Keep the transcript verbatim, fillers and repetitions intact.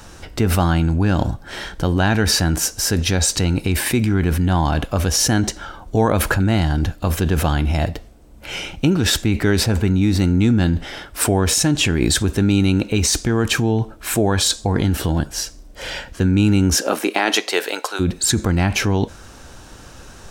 divine will, the latter sense suggesting a figurative nod of assent or of command of the divine head. English speakers have been using noumen for centuries with the meaning a spiritual force or influence. The meanings of the adjective include supernatural,